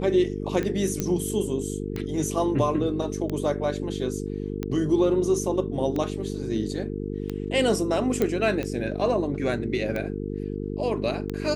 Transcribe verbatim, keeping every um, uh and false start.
Hani hadi biz ruhsuzuz, insan varlığından çok uzaklaşmışız, duygularımızı salıp mallaşmışız iyice. En azından bu çocuğun annesini alalım güvenli bir eve. Orada